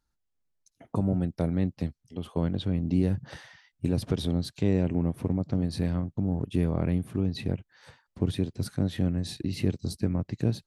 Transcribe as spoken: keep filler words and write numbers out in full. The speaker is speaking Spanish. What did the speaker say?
como mentalmente. Los jóvenes hoy en día y las personas que de alguna forma también se dejan como llevar e influenciar por ciertas canciones y ciertas temáticas,